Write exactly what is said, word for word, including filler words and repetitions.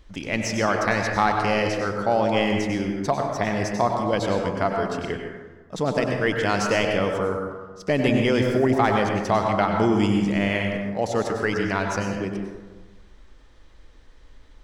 the N C R Tennis Podcast for calling in to talk tennis, talk U S Open coverage here. I also want to thank the great John Stanko for spending nearly forty-five minutes with me talking about movies and all sorts of crazy nonsense with